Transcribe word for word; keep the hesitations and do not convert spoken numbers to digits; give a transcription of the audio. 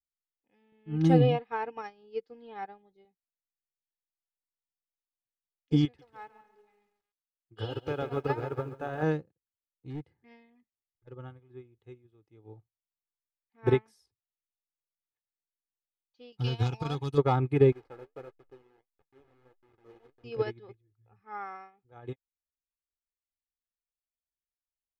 उम, चलो नहीं, यार हार मानी, ये तो नहीं आ रहा मुझे। इसमें ईंट। तो हार मान ली मैंने। घर ईंट पे रखो तो मतलब? घर बनता है। ईंट, हुँ, घर बनाने के लिए जो ईंटें यूज़ होती है वो, हाँ, ब्रिक्स। ठीक अगर है घर पे और? रखो तो काम की रहेगी, सड़क पे रखो तो वो बन जाती है, लोगों को तंग मुसीबत करेगी हो बीच-बीच में। हाँ, गाड़ी